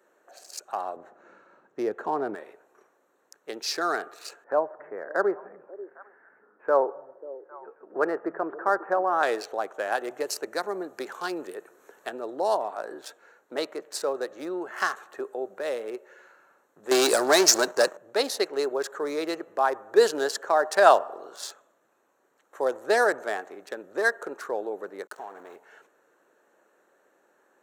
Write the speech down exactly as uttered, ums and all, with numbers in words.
of the economy, insurance, healthcare, everything. So when it becomes cartelized like that, it gets the government behind it, and the laws make it so that you have to obey the arrangement that basically was created by business cartels for their advantage and their control over the economy.